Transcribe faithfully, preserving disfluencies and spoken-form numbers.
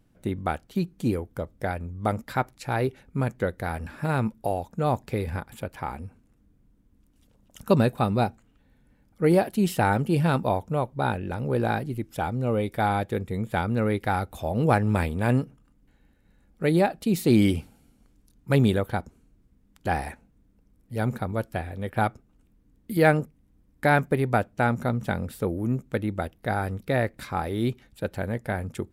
ปฏิบัติที่เกี่ยวกับการบังคับใช้มาตรการห้ามออกนอกเคหสถานก็หมายความว่าระยะที่สามที่ห้ามออกนอกบ้านหลังเวลา ยี่สิบสามนาฬิกาจนถึง สามนาฬิกาของวันใหม่นั้นระยะที่สี่ไม่มีแล้วครับแต่ย้ำคำว่าแต่นะครับยังการปฏิบัติตามคำสั่งศูนย์ปฏิบัติการแก้ไขสถานการณ์ฉุก